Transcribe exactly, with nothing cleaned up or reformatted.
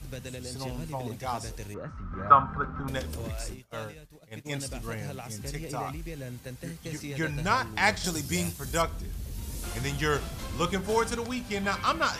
بدل الانشغال بالانتخابات الرئاسية. وإيطاليا تؤكد أن بعثتها العسكرية إلى ليبيا لن تنتهك سيادتها. You're not actually being productive. And then you're looking forward to the weekend. Now, I'm not,